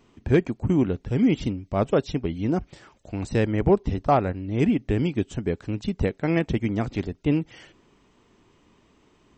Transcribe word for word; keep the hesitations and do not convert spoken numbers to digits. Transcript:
벽이 구유를 더미신 바좌 친부이나 공세 매보 대다를 내리 더미게 춘배 긍지 대강의 제균 약지를 띤